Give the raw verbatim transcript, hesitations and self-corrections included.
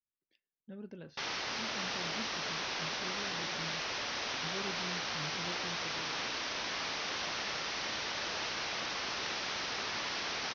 Nevertheless, two points are disputed in favor of the Aborigines and European settlers.